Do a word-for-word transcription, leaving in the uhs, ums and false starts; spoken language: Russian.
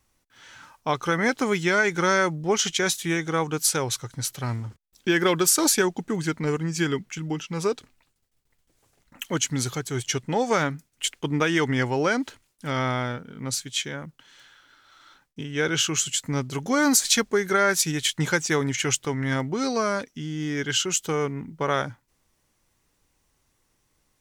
А кроме этого, я играю, большей частью я играл в Dead Cells, как ни странно. Я играл в Dead Cells, я его купил где-то, наверное, неделю, чуть больше назад. Очень мне захотелось что-то новое. Что-то поднадоел мне Everland э, на свитче. И я решил, что что-то надо другое на свитче поиграть. И я что-то не хотел ни в что, что у меня было. И решил, что пора...